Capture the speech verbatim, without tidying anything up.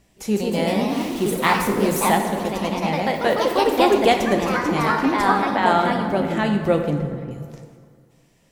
tuning in. He's absolutely obsessed with the Titanic. But before we get to the Titanic, can you talk about how you broke into it?